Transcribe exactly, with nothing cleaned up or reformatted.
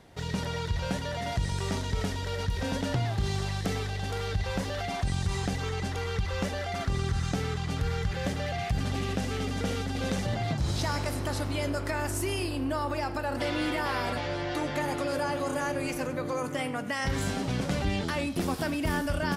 Lloviendo casi, no voy a parar de mirar tu cara color algo raro y ese rubio color techno dance. Hay un tipo está mirando raro.